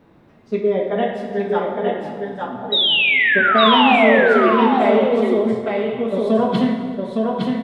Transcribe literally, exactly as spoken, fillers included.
ठीक है, correct sequence आप करेक्ट सीक्वेंस आप तो पहले में स्वरूप से पहले को स्वरूप से तो स्वरूप से